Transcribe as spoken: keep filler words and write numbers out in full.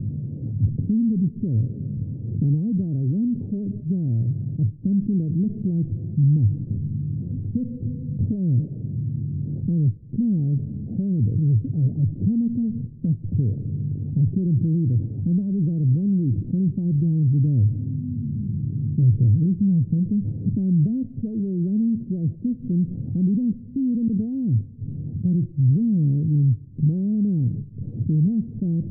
cleaned the distiller, and I got a one-quart jar of something that looked like muck, thick clay, and it smelled horrible. It was a, a chemical cesspool. I couldn't believe it. And that was out of one week, twenty-five gallons a day. Okay, isn't that something? And that's what we're running through our system, and we don't see it in the glass. But it's there in small amounts. Enough that